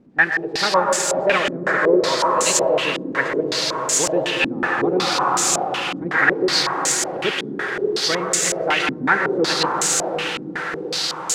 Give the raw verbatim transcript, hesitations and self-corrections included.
And in Chicago, instead of the road of modern, connected, equipped, trained, exercise, mental